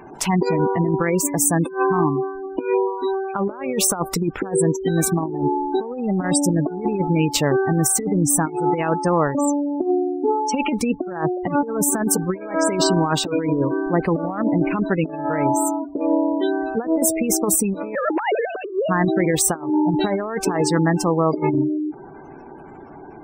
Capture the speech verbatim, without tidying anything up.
tension, and embrace a sense of calm. Allow yourself to be present in this moment, fully immersed in the beauty of nature and the soothing sounds of the outdoors. Take a deep breath and feel a sense of relaxation wash over you, like a warm and comforting embrace. Let this peaceful scene be time for yourself and prioritize your mental well-being.